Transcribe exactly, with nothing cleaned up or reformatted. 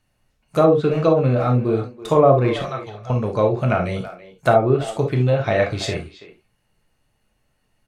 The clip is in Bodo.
गावजों गावनो आंबो थलाब्रै सनाखौ बन्दकआव होनानै दाबो सुख'फिननो हायाखैसै।